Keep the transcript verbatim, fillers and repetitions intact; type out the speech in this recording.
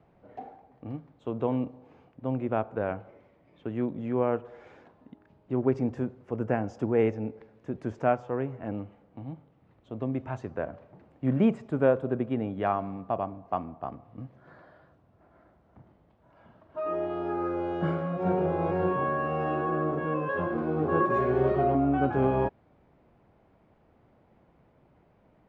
Mm? So don't don't give up there. So you you are you're waiting to for the dance to wait and to, to start. Sorry, and mm-hmm. so don't be passive there. You lead to the to the beginning. Yam pa bam bam bam. Mm?